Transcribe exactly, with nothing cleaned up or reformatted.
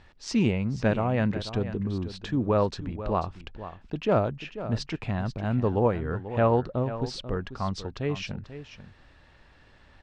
Seeing that I understood the moves too well to be bluffed, the judge, Mister Camp, and the lawyer held a whispered consultation.